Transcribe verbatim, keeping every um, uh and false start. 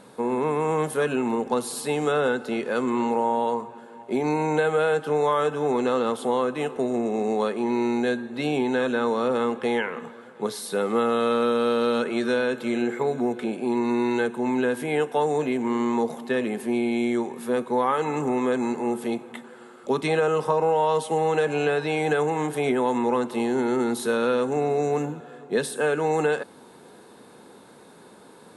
فالمقسمات أمرا إنما توعدون لصادق وإن الدين لواقع والسماء ذات الحبك إنكم لفي قول مختلف يؤفك عنه من أفك قتل الخراصون الذين هم في غمرة ساهون يسألون